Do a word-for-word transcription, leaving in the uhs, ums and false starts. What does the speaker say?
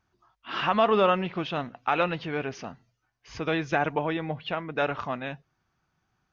همه رو دارن میکشن، الانه که برسن. صدای ضربه های محکم به در خانه